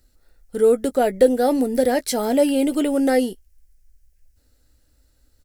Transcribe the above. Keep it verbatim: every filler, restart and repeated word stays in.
రోడ్డుకు అడ్డంగా ముందర చాలా ఏనుగులు ఉన్నాయి.